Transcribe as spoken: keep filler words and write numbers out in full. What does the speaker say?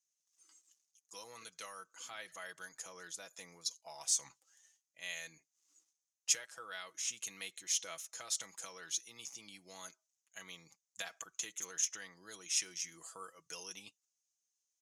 glow in the dark, high vibrant colors. That thing was awesome. And check her out. She can make your stuff, custom colors, anything you want. I mean, that particular string really shows you her ability.